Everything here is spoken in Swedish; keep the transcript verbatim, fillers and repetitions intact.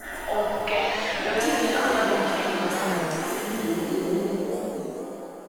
Och